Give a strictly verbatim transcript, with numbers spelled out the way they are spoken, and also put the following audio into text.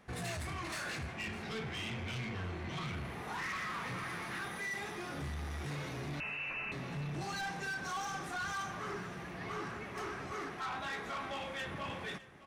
It could be number one. I feel good. Who left the dogs out? I like to move it, move it.